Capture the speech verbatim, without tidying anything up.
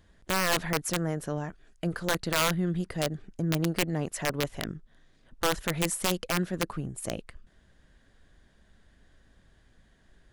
Thereof heard Sir Launcelot, and collected all whom he could, and many good knights had with him, both for his sake and for the Queen's sake.